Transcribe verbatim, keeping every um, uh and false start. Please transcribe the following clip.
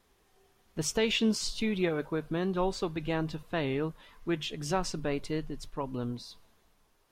The station's studio equipment also began to fail, which exacerbated its problems.